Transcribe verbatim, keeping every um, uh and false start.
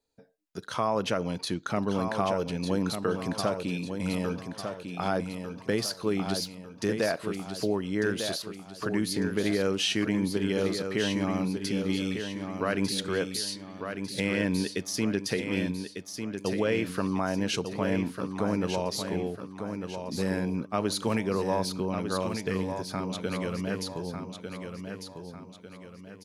the college I went to, Cumberland College, college in Williamsburg, Kentucky, and Kentucky, I and basically I just did that for four years, just producing videos, shooting videos, appearing on T V, writing scripts, and it seemed to take me away from my initial plan of going to law school. Then I was going to go to law school, and the girl I was dating at the time was going to go to med school.